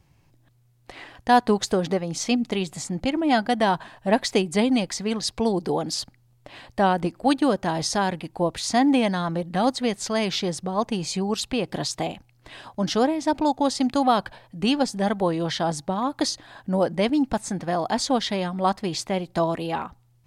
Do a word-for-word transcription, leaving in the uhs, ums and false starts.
Tā tūkstoš deviņsimt trīsdesmit pirmajā gadā rakstīja dzejnieks Vilis Plūdons. Tādi kuģotāju sargi kopš sendienām ir daudz viet slējušies Baltijas jūras piekrastē. Un šoreiz aplūkosim tuvāk divas darbojošās bākas no deviņpadsmit vēl esošajām Latvijas teritorijā.